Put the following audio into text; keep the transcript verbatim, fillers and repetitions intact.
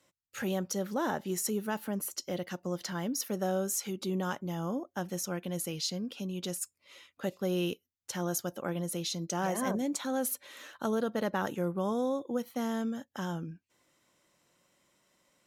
Preemptive Love. You so you've referenced it a couple of times. For those who do not know of this organization, can you just quickly tell us what the organization does, yeah. and then tell us a little bit about your role with them? Um,